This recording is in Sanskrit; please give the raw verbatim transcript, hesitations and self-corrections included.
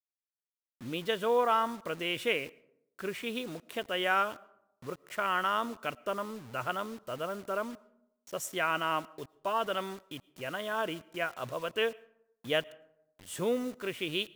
मिजजोराम् प्रदेशे कृषिः मुख्यतया वृक्षाणां कर्तनं दहनं तदनन्तरं सस्यानाम् उत्पादनम् इत्यनया रीत्या अभवत् यत् झूम् कृषिः